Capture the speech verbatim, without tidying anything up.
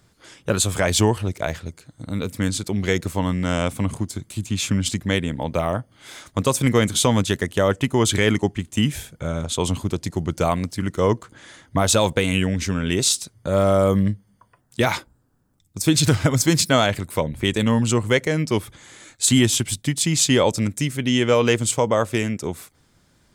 Ja, dat is al vrij zorgelijk eigenlijk. Tenminste, het ontbreken van een, uh, van een goed kritisch journalistiek medium al daar. Want dat vind ik wel interessant, want ja, kijk, jouw artikel is redelijk objectief. Uh, zoals een goed artikel betaamt natuurlijk ook. Maar zelf ben je een jong journalist. Um, ja, wat vind, je nou, wat vind je nou eigenlijk van? Vind je het enorm zorgwekkend? Of zie je substituties? Zie je alternatieven die je wel levensvatbaar vindt? Of...